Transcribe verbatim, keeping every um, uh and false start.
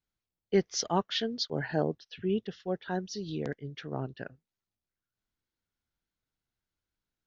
Its auctions were held three to four times a year in Toronto.